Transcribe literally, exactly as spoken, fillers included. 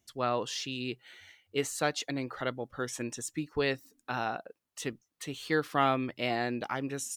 well. She is such an incredible person to speak with, uh, to to hear from, and I'm just